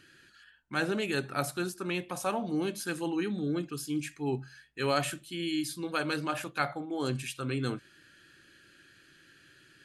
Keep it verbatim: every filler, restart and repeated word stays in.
Mas, amiga, as coisas também passaram muito, você evoluiu muito, assim, tipo, eu acho que isso não vai mais machucar como antes também, não.